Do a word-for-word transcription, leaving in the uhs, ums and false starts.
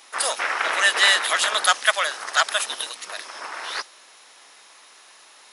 তো উপরে যে ঝলসানো তাপটা পড়ে তাপটা সহ্য করতে পারে।